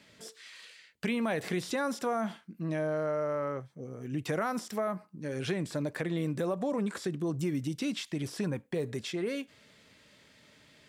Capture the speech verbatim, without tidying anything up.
Принимает христианство, э, лютеранство, э, женится на Каролине де Лабор. У них, кстати, было девять детей, четыре сына, пять дочерей.